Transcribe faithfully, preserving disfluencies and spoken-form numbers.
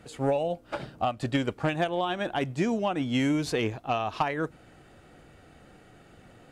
this roll um, to do the print head alignment. I do want to use a uh, higher